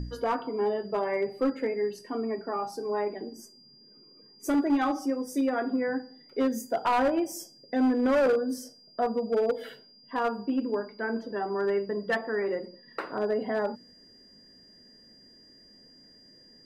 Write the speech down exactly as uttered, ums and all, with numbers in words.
was documented by fur traders coming across in wagons. Something else you'll see on here is the eyes and the nose of the wolf have beadwork done to them, or they've been decorated. Uh, they have